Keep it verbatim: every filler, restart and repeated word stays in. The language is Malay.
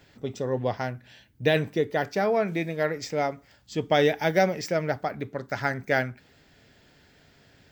pencerobohan dan kekacauan di negara Islam supaya agama Islam dapat dipertahankan.